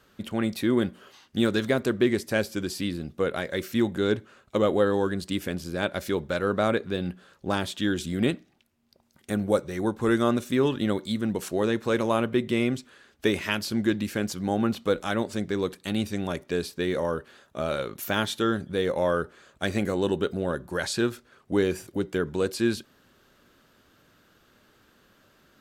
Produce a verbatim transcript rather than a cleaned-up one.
twenty-two, and you know they've got their biggest test of the season, but I, I feel good about where Oregon's defense is at. I feel better about it than last year's unit and what they were putting on the field. You know, even before they played a lot of big games, they had some good defensive moments, but I don't think they looked anything like this. They are uh, faster. They are, I think, a little bit more aggressive with with their blitzes.